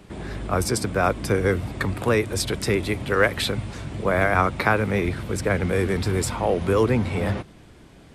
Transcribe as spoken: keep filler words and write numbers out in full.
I was just about to complete a strategic direction where our academy was going to move into this whole building here.